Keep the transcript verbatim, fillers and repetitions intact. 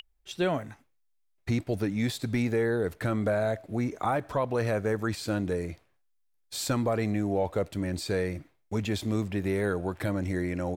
What you doing? People that used to be there have come back. We, I probably have every Sunday somebody new walk up to me and say, we just moved to the area. We're coming here. You know,